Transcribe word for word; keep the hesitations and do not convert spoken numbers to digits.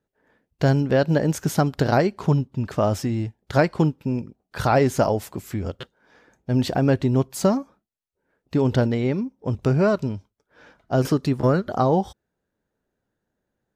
dann werden da insgesamt drei Kunden quasi, drei Kundenkreise aufgeführt. Nämlich einmal die Nutzer, die Unternehmen und Behörden. Also die wollen auch